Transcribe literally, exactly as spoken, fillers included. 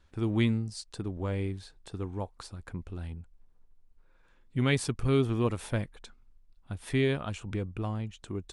To the winds, to the waves, to the rocks I complain. You may suppose with what effect. I fear I shall be obliged to return.